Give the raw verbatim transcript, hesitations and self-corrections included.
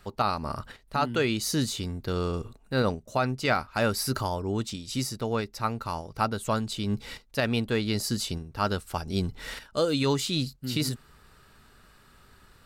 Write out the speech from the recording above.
大嘛，他对于事情的那种框架还有思考逻辑，其实都会参考他的双亲在面对一件事情他的反应。而游戏其实